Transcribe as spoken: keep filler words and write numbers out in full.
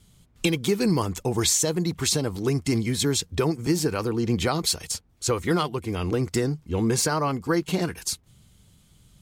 In a given month, over seventy percent of LinkedIn users don't visit other leading job sites. So if you're not looking on LinkedIn, you'll miss out on great candidates.